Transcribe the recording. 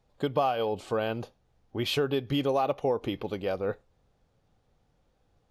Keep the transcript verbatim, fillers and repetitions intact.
Goodbye, old friend. We sure did beat a lot of poor people together.